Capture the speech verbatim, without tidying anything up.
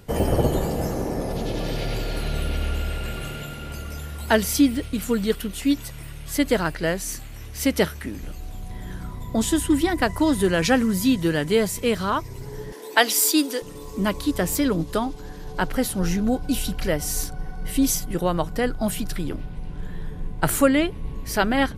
Alcide, il faut le dire tout de suite, c'est Héraclès, c'est Hercule. On se souvient qu'à cause de la jalousie de la déesse Héra, Alcide naquit assez longtemps après son jumeau Iphiclès, fils du roi mortel Amphitryon. Affolée, sa mère